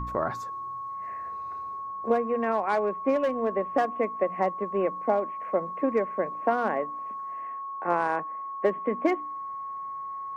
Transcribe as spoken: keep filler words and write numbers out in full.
for us? Well, you know, I was dealing with a subject that had to be approached from two different sides. Uh, the statistics